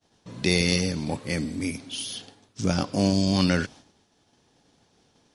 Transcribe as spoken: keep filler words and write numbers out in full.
ده مهم نیست و اون